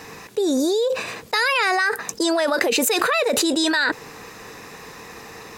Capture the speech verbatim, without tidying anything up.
第一？当然啦，因为我可是最快的 T D 嘛。